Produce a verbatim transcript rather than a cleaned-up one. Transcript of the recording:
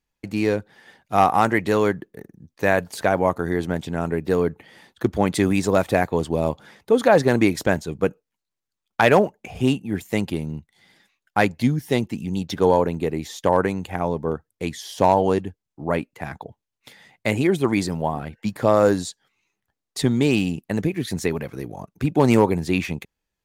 idea. Uh, Andre Dillard, Thad Skywalker here has mentioned Andre Dillard. It's a good point, too. He's a left tackle as well. Those guys are going to be expensive, but I don't hate your thinking. I do think that you need to go out and get a starting caliber, a solid right tackle. And here's the reason why. Because to me, and the Patriots can say whatever they want. People in the organization